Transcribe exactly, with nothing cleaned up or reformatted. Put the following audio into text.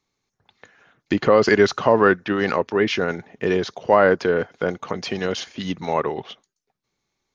Because it is covered during operation, it is quieter than continuous feed models.